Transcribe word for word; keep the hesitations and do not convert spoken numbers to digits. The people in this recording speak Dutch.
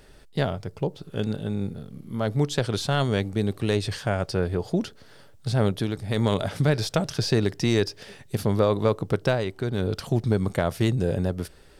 Ja, dat klopt. En, en, maar ik moet zeggen, de samenwerking binnen het college gaat uh, heel goed. Dan zijn we natuurlijk helemaal bij de start geselecteerd in van wel, welke partijen kunnen het goed met elkaar vinden en hebben